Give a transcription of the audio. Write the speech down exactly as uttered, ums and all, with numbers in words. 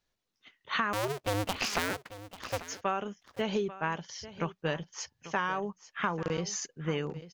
Rhawn Bengella, Chwitffordd Deheubarth, Robert, Thaw, Hawys, Dduw.